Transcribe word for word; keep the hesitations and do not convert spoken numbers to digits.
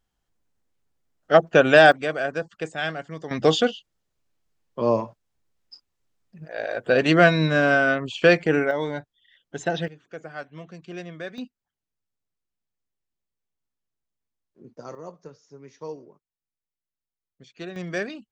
اكتر لاعب جاب اهداف في كاس العالم ألفين وتمنتاشر. اه. آه تقريبا، آه مش فاكر قوي، بس انا شاكك في كذا حد. ممكن كيليان امبابي. انت قربت بس مش هو. مش كيليان امبابي.